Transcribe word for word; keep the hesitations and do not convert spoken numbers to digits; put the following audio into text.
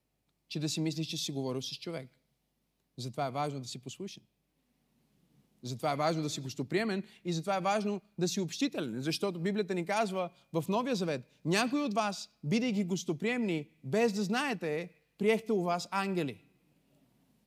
че да си мислиш, че си говорил с човек. Затова е важно да си послушен. Затова е важно да си гостоприемен и затова е важно да си общителен. Защото Библията ни казва в Новия Завет, някои от вас, бидейки гостоприемни, без да знаете, приехте у вас ангели.